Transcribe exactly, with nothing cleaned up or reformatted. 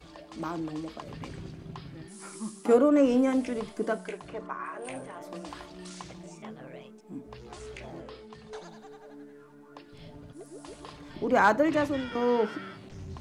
마흔 넘어가야 돼요. 네. 결혼의 인연줄이 그닥 그렇게 많은 자손이 아니에요. 응. 우리 아들 자손도